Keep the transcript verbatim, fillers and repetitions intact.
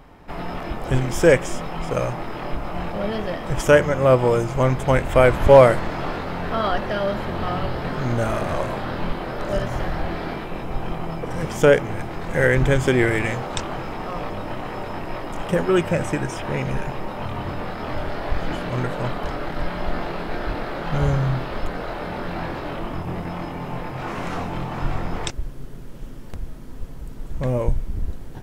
in six, so. What is it? Excitement level is one point five four. Oh, I thought it was the bottom. No. What is it? Excitement, or intensity rating. Oh. Can't really can't see the screen either. It's wonderful. Um. Oh.